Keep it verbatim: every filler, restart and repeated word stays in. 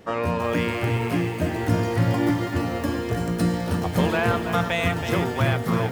I pulled out my banjo after a